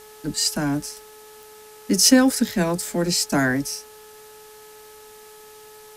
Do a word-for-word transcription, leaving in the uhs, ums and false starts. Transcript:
bestaat. Ditzelfde geldt voor de staart.